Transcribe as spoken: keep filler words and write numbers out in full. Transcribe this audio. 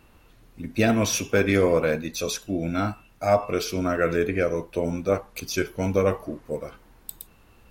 Il piano superiore di ciascuna apre su una galleria rotonda che circonda la cupola.